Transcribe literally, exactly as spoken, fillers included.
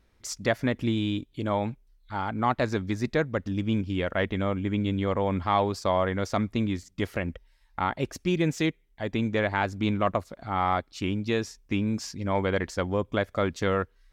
it's definitely, you know, uh, not as a visitor, but living here, right? You know, living in your own house, or, you know, something is different. Uh, experience it. I think there has been a lot of uh, changes, things, you know, whether it's a work-life culture,